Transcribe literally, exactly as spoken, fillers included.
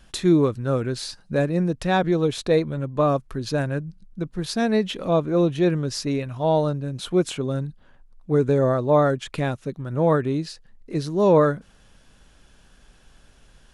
two of notice that in the tabular statement above presented, the percentage of illegitimacy in Holland and Switzerland, where there are large Catholic minorities, is lower